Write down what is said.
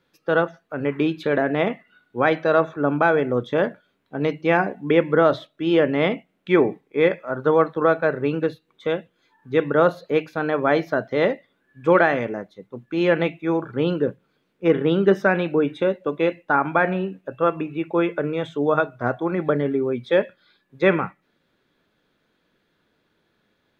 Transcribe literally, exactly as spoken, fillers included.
तरफ अने डी छेड़ाने वाय तरफ लंबावेलो छे अने त्यां बे ब्रश पी अने क्यू ए अर्धवर्तुळाकार रिंग छे जे ब्रश एक्स अने वाय साथे जोड़ायेला छे। तो पी अने क्यू रिंग ए रिंग शानी होय छे तो के तांबानी अथवा बीजी कोई अन्य सुवाहक धातुनी बनेली होय छे जेमां